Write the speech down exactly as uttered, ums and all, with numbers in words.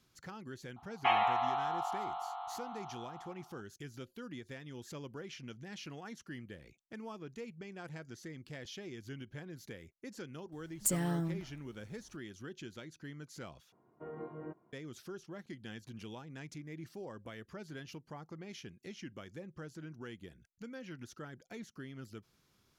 Congress and President of the United States. Sunday, July twenty-first is the thirtieth annual celebration of National Ice Cream Day. And while the date may not have the same cachet as Independence Day, it's a noteworthy summer occasion with a history as rich as ice cream itself. Day was first recognized in July nineteen eighty-four by a presidential proclamation issued by then-President Reagan. The measure described ice cream as the